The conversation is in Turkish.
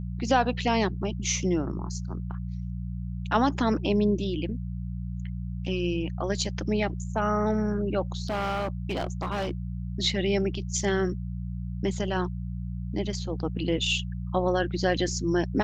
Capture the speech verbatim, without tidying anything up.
güzel bir plan yapmayı düşünüyorum aslında. Ama tam emin değilim. Ee, Alaçatı mı yapsam yoksa biraz daha dışarıya mı gitsem? Mesela neresi olabilir? Havalar güzelce ısınma.